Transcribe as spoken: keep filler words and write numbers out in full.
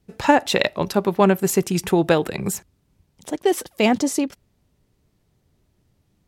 perch it on top of one of the city's tall buildings. It's like this fantasy